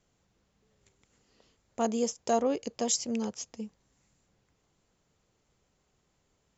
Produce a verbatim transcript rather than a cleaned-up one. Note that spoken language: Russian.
подъезд второй этаж семнадцатый